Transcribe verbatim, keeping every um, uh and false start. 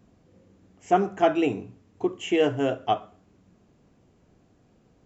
some cuddling could cheer her up